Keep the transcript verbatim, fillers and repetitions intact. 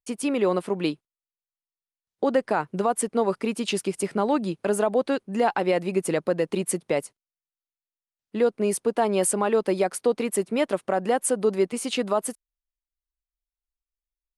десяти миллионов рублей. ОДК – двадцать новых критических технологий разработают для авиадвигателя Пэ Дэ тридцать пять. Летные испытания самолета Як сто тридцать метров продлятся до две тысячи двадцать